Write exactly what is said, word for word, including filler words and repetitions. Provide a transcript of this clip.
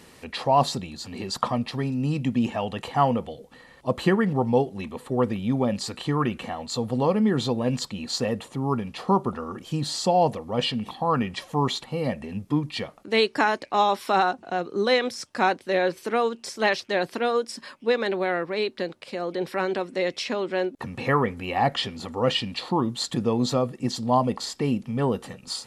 Atrocities in his country need to be held accountable. Appearing remotely before the U N Security Council, Volodymyr Zelensky said through an interpreter he saw the Russian carnage firsthand in Bucha. They cut off uh, uh, limbs, cut their throats, slashed their throats. Women were raped and killed in front of their children. Comparing the actions of Russian troops to those of Islamic State militants.